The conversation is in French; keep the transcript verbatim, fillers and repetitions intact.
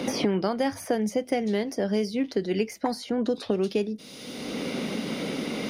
L'expansion d'Anderson Settlement résulte de l'expansion d'autres localités.